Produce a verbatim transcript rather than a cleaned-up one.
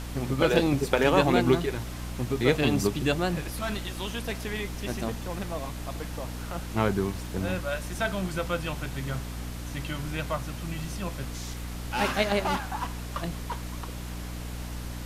On peut pas faire une. C'est pas l'erreur, on est bloqué là. On peut pas faire une Spider-Man. Swan, ils ont juste activé l'électricité puis on est mort, hein. Rappelle-toi. Ah ouais, de ouf. Ouais, bah c'est ça qu'on vous a pas dit en fait, les gars. C'est que vous allez repartir tout nus d'ici en fait. Aïe aïe aïe aïe.